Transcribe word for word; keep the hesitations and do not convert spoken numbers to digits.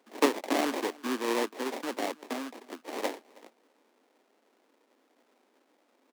Transit knew the location of that train station.